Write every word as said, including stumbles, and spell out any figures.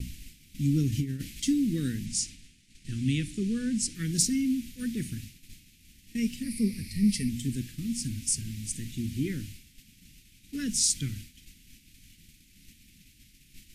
You will hear two words. Tell me if the words are the same or different. Pay careful attention to the consonant sounds that you hear. Let's start.